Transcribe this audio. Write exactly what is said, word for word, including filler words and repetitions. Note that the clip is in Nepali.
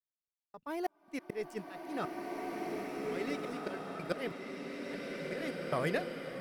तपाईँलाई यति धेरै चिन्ता किन? मैले केही गल्ती गरेँ भने धेरै कुरा होइन?